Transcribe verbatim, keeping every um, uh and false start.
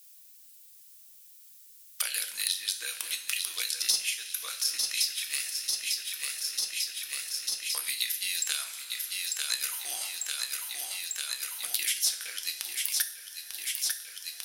Полярная звезда будет пребывать здесь еще двадцать тысяч лет. Увидев ее там, увидев ее там, наверху, наверху, наверху, утешится каждый путник.